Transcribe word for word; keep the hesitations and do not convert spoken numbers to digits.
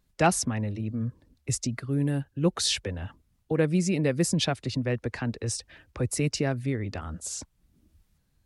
Das, meine Lieben, ist die grüne Luchsspinne oder wie sie in der wissenschaftlichen Welt bekannt ist, Poinsettia viridans.